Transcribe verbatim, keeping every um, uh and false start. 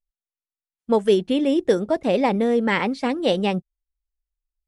Một vị trí lý tưởng có thể là nơi mà ánh sáng nhẹ nhàng